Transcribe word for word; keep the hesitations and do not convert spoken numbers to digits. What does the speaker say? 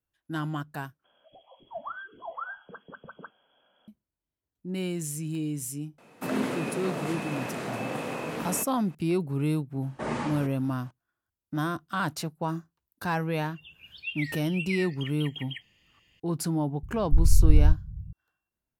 na maka na-ezighi ezi otu egwuregwu metụtara. Asọmpi egwuregwu nwere ma na-achịkwa karịa nke ndị egwuregwu, otu maọbụ klọb so ya